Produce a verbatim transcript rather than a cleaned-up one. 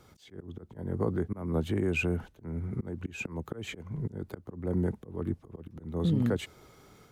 uzdatniania wody. Mam nadzieję, że w tym najbliższym okresie te problemy powoli, powoli będą znikać.